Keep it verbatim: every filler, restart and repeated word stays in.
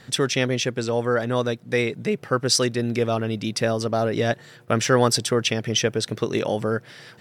Tour Championship is over. I know that they, they purposely didn't give out any details about it yet, but I'm sure once the Tour Championship is completely over,